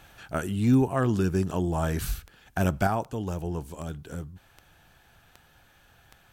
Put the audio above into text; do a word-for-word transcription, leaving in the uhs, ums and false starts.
Uh, you are living a life at about the level of uh, uh,